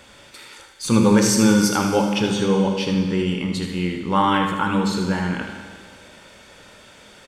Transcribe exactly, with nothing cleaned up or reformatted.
some of the listeners and watchers who are watching the interview live, and also then